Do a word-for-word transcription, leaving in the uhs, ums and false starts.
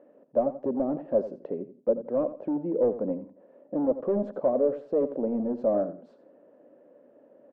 Dot did not hesitate, but dropped through the opening, and the prince caught her safely in his arms.